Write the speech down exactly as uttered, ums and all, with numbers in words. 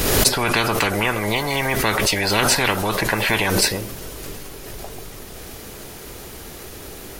Приветствует этот обмен мнениями по активизации работы конференции.